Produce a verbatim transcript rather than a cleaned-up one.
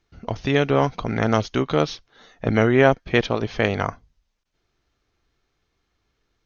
of Theodore Komnenos Doukas and Maria Petrolifeina.